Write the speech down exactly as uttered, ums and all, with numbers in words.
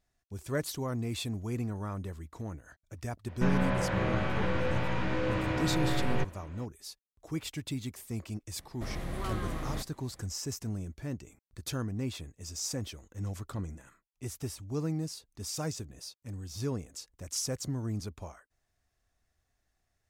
With threats to our nation waiting around every corner, adaptability is more important than ever. When conditions change without notice, quick strategic thinking is crucial. And with obstacles consistently impending, determination is essential in overcoming them. It's this willingness, decisiveness, and resilience that sets Marines apart.